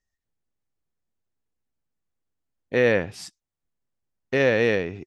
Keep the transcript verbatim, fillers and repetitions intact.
É, s- é, é.